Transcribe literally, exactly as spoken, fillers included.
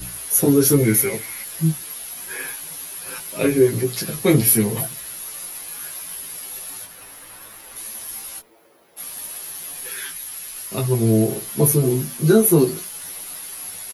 存在するんですよ。あれめっちゃかっこいいんですよ。あの、まあ、その、ジャズを